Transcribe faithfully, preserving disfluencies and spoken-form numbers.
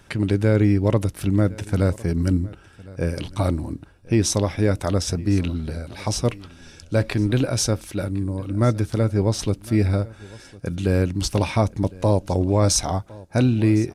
الحكم الإداري وردت في المادة ثلاثة من القانون، هي الصلاحيات على سبيل الحصر، لكن للأسف لأنه المادة ثلاثة وصلت فيها المصطلحات مطاطة وواسعة، هل